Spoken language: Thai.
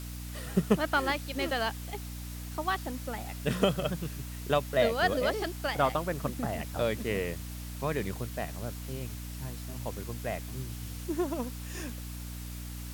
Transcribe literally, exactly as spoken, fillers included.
ว่าตอนแรกคิดในใจละเขาว่าฉันแปลกเราแปลกหรือว่าหรือว่าฉันแปลกเราต้องเป็นคนแปลกโอเคเพราะเดี๋ยวนี้คนแปลกเขาแบบเท่งใช่ใช่ขอเป็นคนแปลก